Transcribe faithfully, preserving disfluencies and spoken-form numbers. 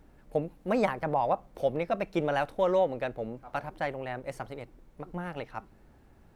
ผมไม่อยากจะบอกว่าผมนี่ก็ไปกินมาแล้วทั่วโลกเหมือนกันผมประทับใจโรงแรม เอส สามสิบเอ็ด มากๆเลยครับ